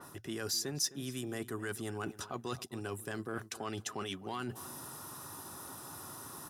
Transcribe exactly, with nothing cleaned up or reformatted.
I P O since E V Maker Rivian went public in November twenty twenty-one.